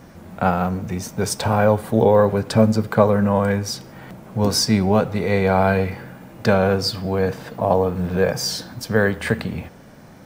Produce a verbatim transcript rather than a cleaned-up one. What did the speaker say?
um, these, this tile floor with tons of color noise. We'll see what the A I does with all of this. It's very tricky.